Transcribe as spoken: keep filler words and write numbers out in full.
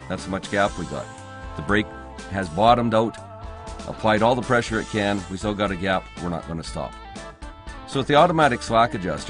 That's how much gap we got. The brake has bottomed out, applied all the pressure it can. We still got a gap. We're not going to stop. So with the automatic slack adjuster,